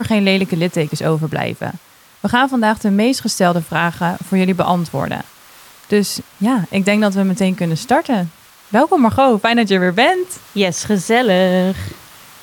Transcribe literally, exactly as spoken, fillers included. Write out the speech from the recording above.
er geen lelijke littekens overblijven. We gaan vandaag de meest gestelde vragen voor jullie beantwoorden. Dus ja, ik denk dat we meteen kunnen starten. Welkom Margot, fijn dat je er weer bent. Yes, gezellig.